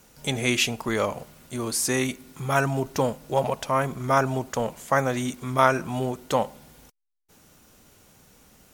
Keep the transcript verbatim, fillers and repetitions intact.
In Haitian Creole, you will say mal mouton. One more time, mal mouton. Finally, mal mouton.